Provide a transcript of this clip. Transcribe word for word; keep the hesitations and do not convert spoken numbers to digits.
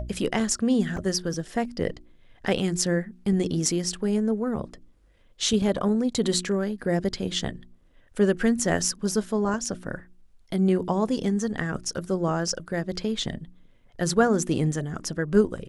If you ask me how this was effected, I answer in the easiest way in the world. She had only to destroy gravitation, for the princess was a philosopher and knew all the ins and outs of the laws of gravitation, as well as the ins and outs of her bootlace.